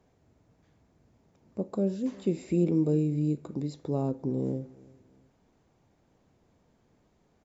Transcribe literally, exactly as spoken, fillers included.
покажите фильм боевик бесплатные